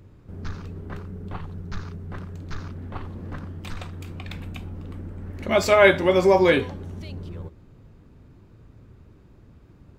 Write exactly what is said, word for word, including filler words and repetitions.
Come outside, the weather's lovely.